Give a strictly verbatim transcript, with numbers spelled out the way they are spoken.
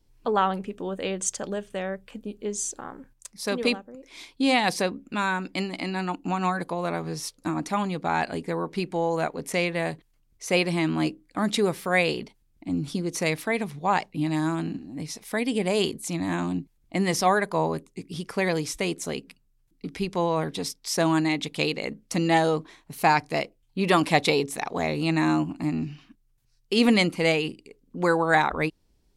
allowing people with AIDS to live there. Could you, is um, so can you pe- elaborate? Yeah. So um, in in one article that I was uh, telling you about, like there were people that would say to say to him, like, "Aren't you afraid?" And he would say, "Afraid of what?" You know, and they said, "Afraid to get AIDS." You know, and in this article, it, he clearly states like people are just so uneducated to know the fact that you don't catch AIDS that way. You know, and even in today where we're at, right?